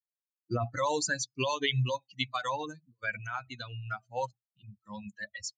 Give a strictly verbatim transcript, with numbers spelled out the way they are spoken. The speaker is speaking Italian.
La prosa esplode in blocchi di parole governati da una forte impronta espressiva.